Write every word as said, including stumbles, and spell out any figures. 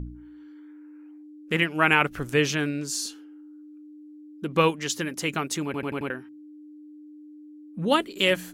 They didn't run out of provisions. The boat just didn't take on too much winter. What if